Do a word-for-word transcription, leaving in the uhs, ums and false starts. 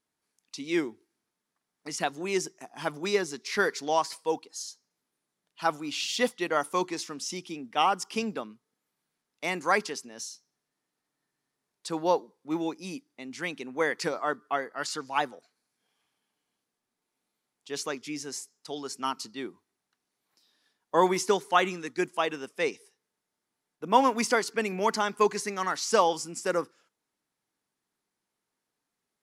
to you is have we as, have we as a church lost focus? Have we shifted our focus from seeking God's kingdom and righteousness to what we will eat and drink and wear, to our, our, our survival? Just like Jesus told us not to do. Or are we still fighting the good fight of the faith? The moment we start spending more time focusing on ourselves instead of